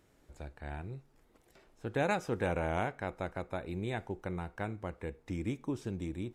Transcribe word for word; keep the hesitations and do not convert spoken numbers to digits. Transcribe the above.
Bacakan. Saudara-saudara, kata-kata ini aku kenakan pada diriku sendiri